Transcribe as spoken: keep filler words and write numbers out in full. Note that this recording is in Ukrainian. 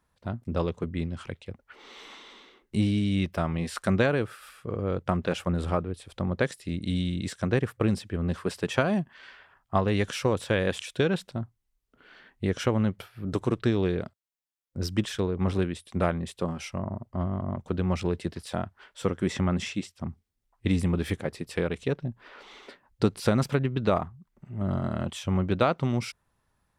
так? Далекобійних ракет. І там іскандерів, там теж вони згадуються в тому тексті, і іскандерів, в принципі, в них вистачає, але якщо це С чотириста, якщо вони б докрутили, збільшили можливість, дальність того, що куди може летіти ця сорок вісім Ен шість, там різні модифікації цієї ракети, то це насправді біда. Чому біда? Тому що